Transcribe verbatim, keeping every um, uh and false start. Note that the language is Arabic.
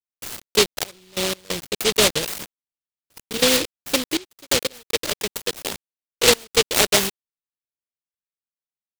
في البيت كده تبقى تتدلع، تبقى تبقى